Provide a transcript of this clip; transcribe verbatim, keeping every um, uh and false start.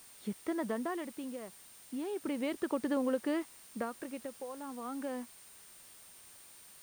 எத்தனை தண்டால் எடுத்தீங்க? ஏன் இப்படி வேர்த்து கொட்டுது உங்களுக்கு? டாக்டர் கிட்ட போலாம் வாங்க.